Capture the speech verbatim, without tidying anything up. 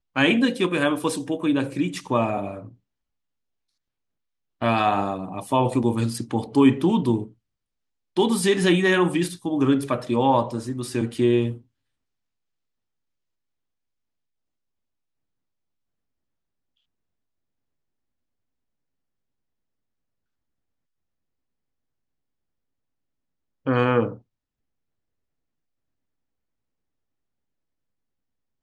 Ainda que Oppenheimer fosse um pouco ainda crítico à, à, à forma que o governo se portou e tudo, todos eles ainda eram vistos como grandes patriotas e não sei o quê. Ah,